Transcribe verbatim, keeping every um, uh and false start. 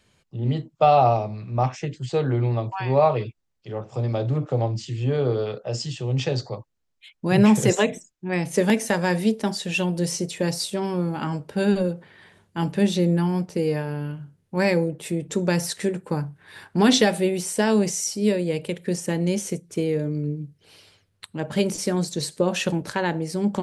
limite pas à marcher tout seul le long d'un Ouais. couloir et, et genre, je prenais ma douche comme un petit vieux euh, assis sur une chaise, quoi. Ouais, non, Donc, euh, c'est vrai que, ouais, c'est vrai que ça va vite, hein, ce genre de situation euh, un peu, un peu gênante et euh, ouais, où tu tout bascule, quoi. Moi, j'avais eu ça aussi euh, il y a quelques années. C'était euh, après une séance de sport, je suis rentrée à la maison.